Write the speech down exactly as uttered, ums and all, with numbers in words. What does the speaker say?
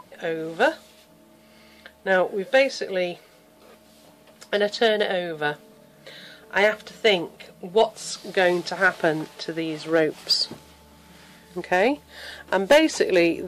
over. Now we've basically, when I turn it over, I have to think what's going to happen to these ropes. Okay, and basically